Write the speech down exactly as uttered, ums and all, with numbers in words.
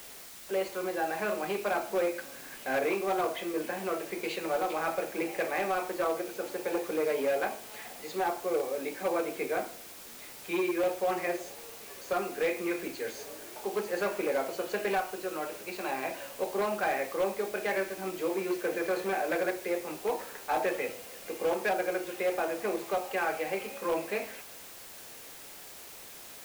Play store में जाना है और वहीं पर आपको एक रिंग वाला ऑप्शन मिलता है, नोटिफिकेशन वाला, वहाँ पर क्लिक करना है। वहाँ पर जाओगे तो सबसे पहले खुलेगा ये वाला, जिसमें आपको लिखा हुआ दिखेगा कि your phone has some great new features, को कुछ ऐसा खुलेगा। तो सबसे पहले आपको जो नोटिफिकेशन आया है वो क्रोम का आया है। क्रोम के ऊपर क्या करते थे हम, जो भी यूज़ करते थे उसमें अलग अलग टैब हमको आते थे। तो क्रोम पे अलग अलग जो टैब आते थे उसको अब क्या आ गया है कि क्रोम के